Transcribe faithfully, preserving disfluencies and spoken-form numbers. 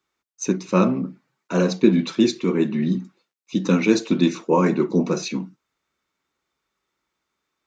Cette femme, à l'aspect du triste réduit, fit un geste d'effroi et de compassion.